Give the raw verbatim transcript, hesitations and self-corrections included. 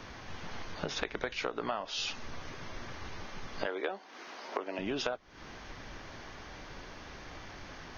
Let's take a picture of the mouse. There we go. We're going to use that.